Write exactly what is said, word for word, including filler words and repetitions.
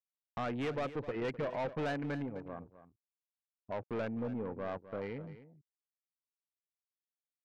हाँ ये बात तो सही है कि ऑफलाइन में नहीं होगा, ऑफलाइन में नहीं होगा आपका ये।